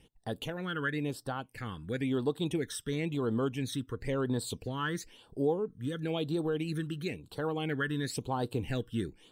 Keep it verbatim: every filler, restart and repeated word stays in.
at carolina readiness dot com. Whether you're looking to expand your emergency preparedness supplies or you have no idea where to even begin, Carolina Readiness Supply can help you.